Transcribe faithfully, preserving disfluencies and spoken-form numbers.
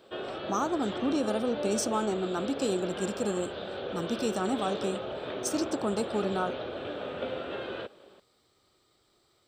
மாதவன் கூடிய விரைவில் பேசுவான் என்னும் நம்பிக்கை எங்களுக்கு இருக்கிறது. நம்பிக்கை தானே வாழ்க்கை, சிரித்து கொண்டே கூறினாள்.